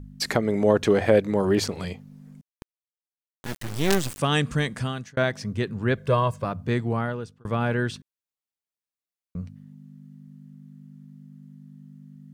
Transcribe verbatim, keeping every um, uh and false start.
It's coming more to a head more recently. After years of fine print contracts and getting ripped off by big wireless providers,